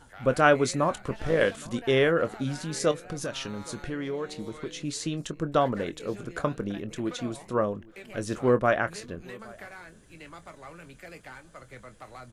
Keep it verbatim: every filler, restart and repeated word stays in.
but I was not prepared for the air of easy self-possession and superiority with which he seemed to predominate over the company into which he was thrown, as it were by accident.